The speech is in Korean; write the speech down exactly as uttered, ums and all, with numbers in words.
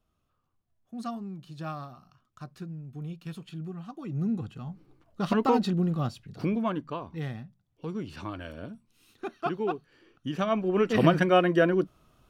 홍사훈 기자 같은 분이 계속 질문을 하고 있는 거죠. 그러니까 합당한 질문인 것 같습니다. 궁금하니까. 예. 어 이거 이상하네. 그리고 이상한 부분을 저만 예. 생각하는 게 아니고